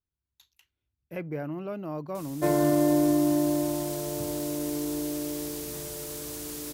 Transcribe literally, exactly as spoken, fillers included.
ẹgbẹ̀rún lọ́nà ọgọ́rùn-ún méjì.